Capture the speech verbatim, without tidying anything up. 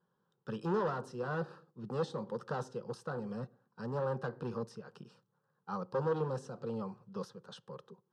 Pri inováciách v dnešnom podcaste ostaneme a nielen tak pri hociakých, ale ponoríme sa pri ňom do sveta športu.